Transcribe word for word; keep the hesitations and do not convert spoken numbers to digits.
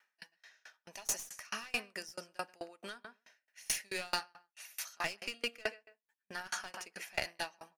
Und das ist kein gesunder Boden für freiwillige, nachhaltige Veränderung.